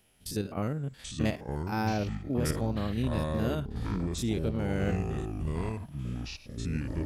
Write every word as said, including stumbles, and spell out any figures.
épisode un, là. mais à où est-ce qu'on en est maintenant, il y a comme un...